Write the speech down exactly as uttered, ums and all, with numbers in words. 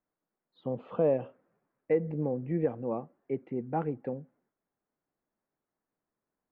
Son frère Edmond Duvernois était baryton.